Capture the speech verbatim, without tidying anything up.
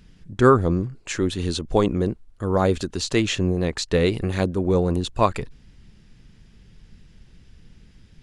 Durham, true to his appointment, arrived at the station the next day and had the will in his pocket.